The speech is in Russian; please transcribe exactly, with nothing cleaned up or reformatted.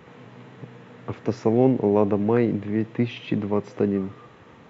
автосалон лада май две тысячи двадцать один